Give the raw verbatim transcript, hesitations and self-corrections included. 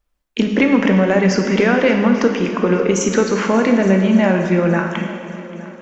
Il primo premolare superiore è molto piccolo e situato fuori dalla linea alveolare.